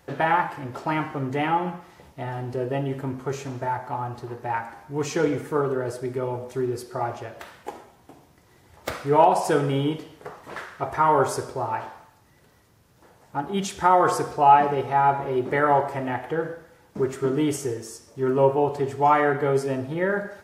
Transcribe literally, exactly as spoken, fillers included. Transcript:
back and clamp them down, and uh, then you can push them back onto the back. We'll show you further as we go through this project. You also need a power supply. On each power supply they have a barrel connector which releases. Your low voltage wire goes in here,